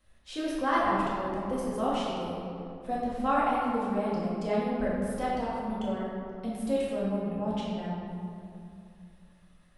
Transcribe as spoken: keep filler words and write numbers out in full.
She was glad afterward that this was all she did, for at the far end of the veranda Daniel Burton stepped out from the door and stood for a moment watching them.